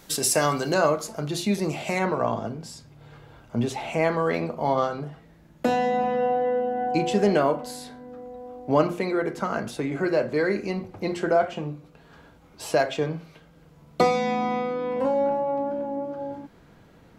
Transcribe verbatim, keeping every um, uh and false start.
To sound the notes, I'm just using hammer-ons. I'm just hammering on each of the notes one finger at a time. So you heard that very in introduction section.